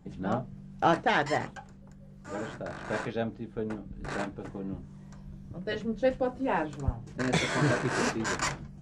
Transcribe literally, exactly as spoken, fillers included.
Não? Ah, tá, dá. Agora está. Espero que eu já meti foi no... já empacou no... Não tens muito jeito para o tirar, João. Tem essa conta aqui contigo.